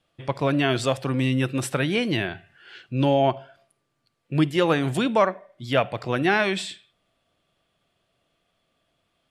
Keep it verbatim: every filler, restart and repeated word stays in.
поклоняюсь, завтра у меня нет настроения, но мы делаем выбор, я поклоняюсь,